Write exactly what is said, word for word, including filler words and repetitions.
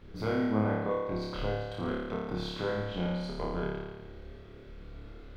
It's only when I got this close to it that the strangeness of it